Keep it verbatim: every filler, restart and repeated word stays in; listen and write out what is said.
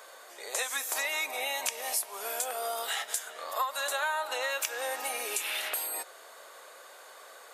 Everything in this world, all that I'll ever need.